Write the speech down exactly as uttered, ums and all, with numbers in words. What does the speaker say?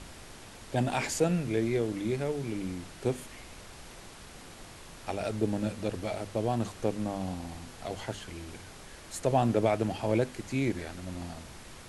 كان احسن ليا وليها وللطفل على قد ما نقدر بقى. طبعا اخترنا اوحش ال... بس طبعا ده بعد محاولات كتير يعني، ما